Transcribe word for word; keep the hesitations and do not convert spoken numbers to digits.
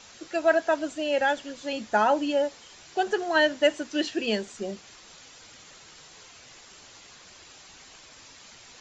porque agora estavas em Erasmus em Itália. Conta-me lá dessa tua experiência.